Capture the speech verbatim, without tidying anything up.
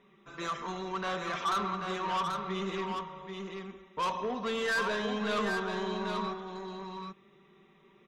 يسبحون بحمد ربهم وقضي بينهم